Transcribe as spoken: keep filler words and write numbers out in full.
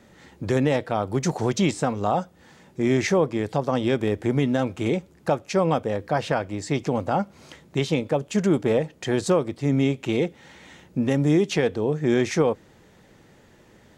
Doneka Guju Hoji Samla, Yushogi, Topang Yobe, Piminamki, Kapchongabe, Kashaki, Sijonda, Dishin Kapchurube, Trezogi Timiki, Nemichedo, Yusho.